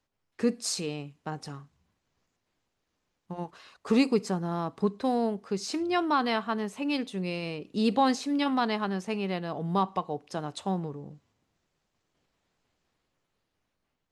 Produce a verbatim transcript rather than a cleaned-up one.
그치, 맞아. 어, 그리고 있잖아. 보통 그 십 년 만에 하는 생일 중에 이번 십 년 만에 하는 생일에는 엄마 아빠가 없잖아, 처음으로.